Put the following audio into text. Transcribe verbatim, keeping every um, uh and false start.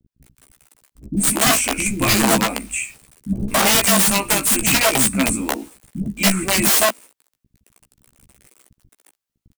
Сможешь Павел Иванович? Мне один солдат с учебы сказывал. Их на